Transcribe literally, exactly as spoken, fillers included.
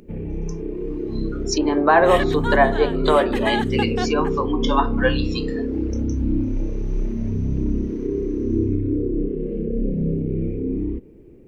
Sin embargo, su trayectoria en televisión fue mucho más prolífica.